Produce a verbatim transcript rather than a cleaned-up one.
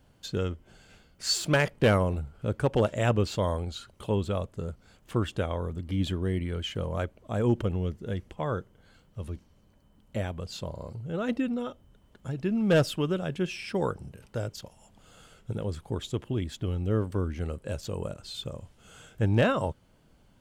So, Smackdown, a couple of ABBA songs close out the first hour of the Geezer Radio Show. I I open with a part of a ABBA song, and I did not, I didn't mess with it. I just shortened it. That's all. And that was, of course, the Police doing their version of S O S. So, and now